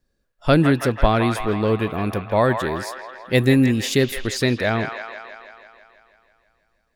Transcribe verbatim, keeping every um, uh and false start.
Hundreds of bodies were loaded onto barges, and then these ships were sent out